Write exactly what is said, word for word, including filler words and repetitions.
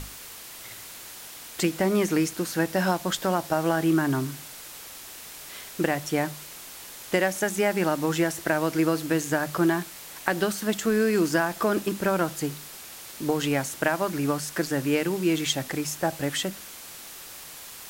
Čítanie z listu svätého apoštola Pavla Rimanom. Bratia, teraz sa zjavila Božia spravodlivosť bez zákona a dosvedčujú ju zákon i proroci. Božia spravodlivosť skrze vieru v Ježiša Krista pre všetkých.